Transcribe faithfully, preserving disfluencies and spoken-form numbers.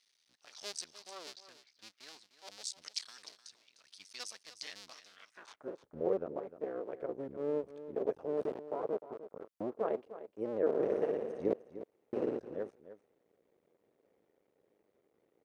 like holds him close, and he feels almost maternal to me. Like he feels like a den mother after scripts, more than like they're like a removed, you know, withholding father figure. Like in their ribs, you know, and they're, they're